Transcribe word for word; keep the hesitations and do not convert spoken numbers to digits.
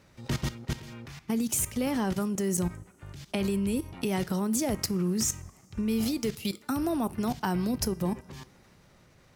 Alix Claire a vingt-deux ans. Elle est née et a grandi à Toulouse, mais vit depuis un an maintenant à Montauban,